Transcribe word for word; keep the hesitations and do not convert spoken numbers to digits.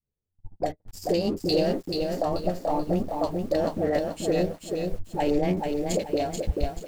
The same year, he saw the founding of the Lancashire Highland Shipyard.